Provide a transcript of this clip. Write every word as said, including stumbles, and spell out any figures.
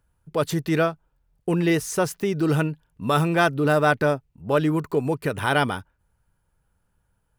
पछितिर उनले सस्ती दुल्हन महँगा दुल्हाबाट बलिउडको मुख्यधारामा